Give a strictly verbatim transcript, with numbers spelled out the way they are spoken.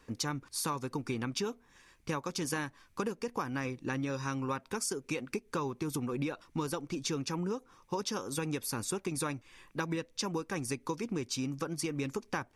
phần trăm so với cùng kỳ năm trước. Theo các chuyên gia, có được kết quả này là nhờ hàng loạt các sự kiện kích cầu tiêu dùng nội địa, mở rộng thị trường trong nước, hỗ trợ doanh nghiệp sản xuất kinh doanh. Đặc biệt, trong bối cảnh dịch covid mười chín vẫn diễn biến phức tạp,